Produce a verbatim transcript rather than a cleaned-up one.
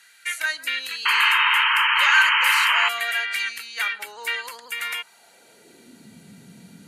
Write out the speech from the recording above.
Sai mim e até chora de amor.